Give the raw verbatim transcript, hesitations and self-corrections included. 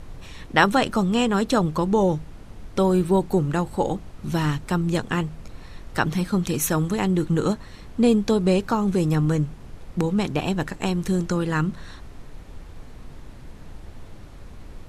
Đã vậy còn nghe nói chồng có bồ. Tôi vô cùng đau khổ và căm giận anh. Cảm thấy không thể sống với anh được nữa, nên tôi bế con về nhà mình. Bố mẹ đẻ và các em thương tôi lắm.